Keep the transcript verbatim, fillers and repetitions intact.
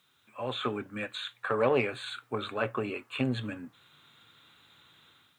also admits Kereleus was likely a kinsman